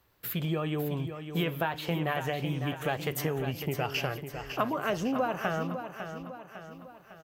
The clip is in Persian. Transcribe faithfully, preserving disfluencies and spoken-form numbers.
فیلیای اون یه وجه نظری، یک وجه تئوریک میبخشن، اما از اون ور هم